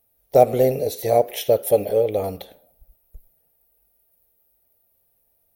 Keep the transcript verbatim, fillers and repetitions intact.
Dublin ist die Hauptstadt von Irland.